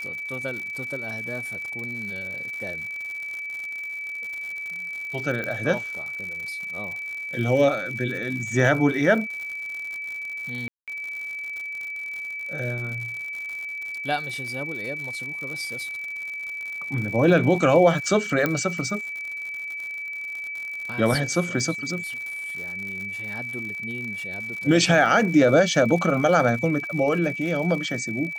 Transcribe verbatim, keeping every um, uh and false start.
توتال توتال اهداف هتكون آه، كام؟ توتال الاهداف توقع كده مثلا اه اللي هو بالذهاب والاياب. مم. آه، لا مش الذهاب والاياب، ماتش بكره بس يا اسطى. من بقول لك بكره هو واحد صفر يا اما صفر صفر يا واحد صفر صفر صفر صفر يعني مش هيعدوا الاثنين، مش هيعدوا الثلاثه. مش هيعدي يا باشا، بكره الملعب هيكون مت... بقول لك ايه، هم مش هيسيبوك.